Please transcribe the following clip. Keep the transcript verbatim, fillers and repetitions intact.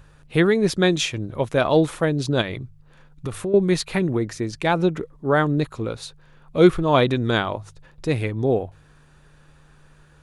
Hearing this mention of their old friend's name, the four Miss Kenwigses gathered round Nicholas, open-eyed and mouthed, to hear more.